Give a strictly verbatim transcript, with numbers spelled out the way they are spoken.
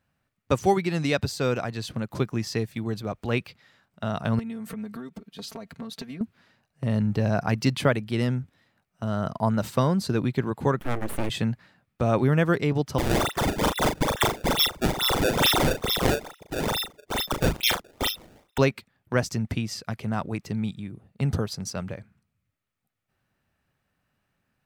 Before we get into the episode, I just want to quickly say a few words about Blake. Uh, I only knew him from the group, just like most of you. And uh, I did try to get him uh, on the phone so that we could record a conversation, but we were never able to... Blake, rest in peace. I cannot wait to meet you in person someday.